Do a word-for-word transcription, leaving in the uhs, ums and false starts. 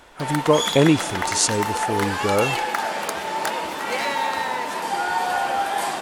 Have you got anything to say before you go?